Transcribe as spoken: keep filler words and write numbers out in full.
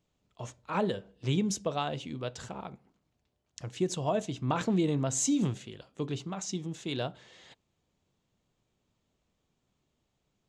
auf alle Lebensbereiche übertragen. Und viel zu häufig machen wir den massiven Fehler, wirklich massiven Fehler,